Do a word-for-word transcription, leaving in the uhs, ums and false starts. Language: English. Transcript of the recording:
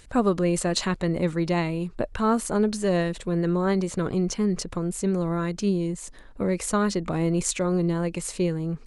Probably such happen every day, but pass unobserved when the mind is not intent upon similar ideas, or excited by any strong analogous feeling.